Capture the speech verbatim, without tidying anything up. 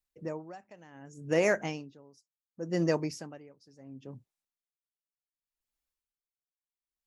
they'll recognize their angels, but then there'll be somebody else's angel.